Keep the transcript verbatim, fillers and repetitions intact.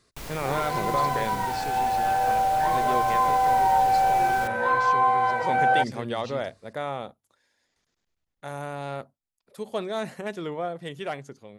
แน่นอนว่าผมก็ต้องเป็นในยูเฮดผมเป็นติ่งทอมยอร์กด้วยแล้วก็ทุกคนก็น่าจะรู้ว่าเพลงที่ดังสุดของ